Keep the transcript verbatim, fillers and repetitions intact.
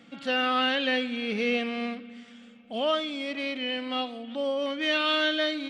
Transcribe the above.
عليهم غير المغضوب عليهم